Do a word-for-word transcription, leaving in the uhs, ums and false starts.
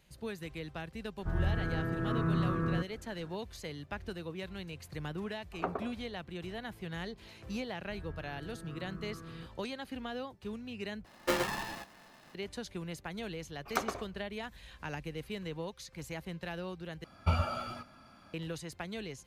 Después de que el Partido Popular haya firmado con la ultraderecha de Vox el pacto de gobierno en Extremadura que incluye la prioridad nacional y el arraigo para los migrantes, hoy han afirmado que un migrante derechos que un español es la tesis contraria a la que defiende Vox, que se ha centrado durante en los españoles